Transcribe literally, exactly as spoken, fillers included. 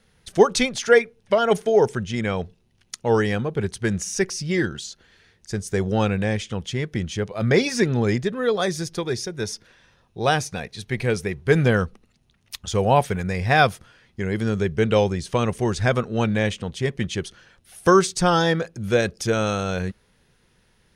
It's fourteenth straight Final Four for Geno Auriemma, but it's been six years since they won a national championship. Amazingly, didn't realize this till they said this last night, just because they've been there so often, and they have, you know, even though they've been to all these Final Fours, haven't won national championships. First time that uh,